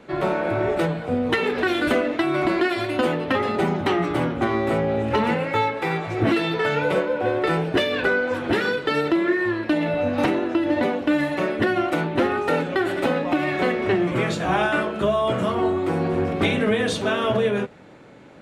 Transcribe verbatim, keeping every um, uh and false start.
Yes, I'm going home. Be the rest of my way.